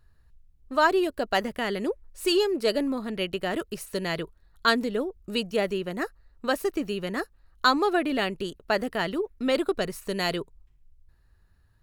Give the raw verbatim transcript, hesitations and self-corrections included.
వారి యొక్క పథకాలను సీఎం జగన్మోహన్ రెడ్డి గారు ఇస్తున్నారు. అందులో విద్యా దీవెన, వసతి దీవెన, అమ్మ ఒడి లాంటి పథకాలు మెరుగుపరుస్తున్నారు.